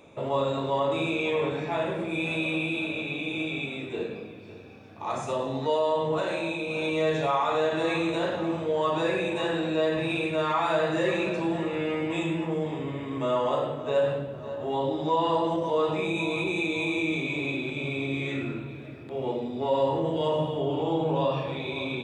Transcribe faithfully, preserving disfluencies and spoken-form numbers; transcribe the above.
هو الغني الحميد عسى الله أن يجعل بينكم وبين الذين عاديتم منهم مودة والله قدير والله غفور رحيم.